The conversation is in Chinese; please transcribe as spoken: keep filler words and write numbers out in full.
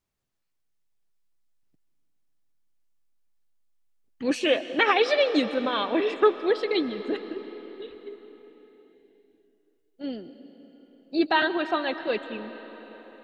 不是，那还是个椅子嘛？我说不是个椅子。嗯，一般会放在客厅。